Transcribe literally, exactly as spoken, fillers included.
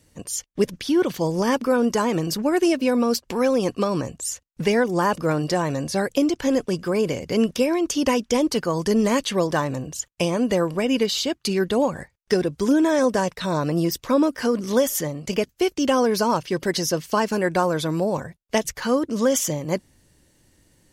with beautiful lab-grown diamonds worthy of your most brilliant moments. Their lab-grown diamonds are independently graded and guaranteed identical to natural diamonds, and they're ready to ship to your door. Go to Blue Nile dot com and use promo code LISTEN to get fifty dollars off your purchase of five hundred dollars or more. That's code LISTEN at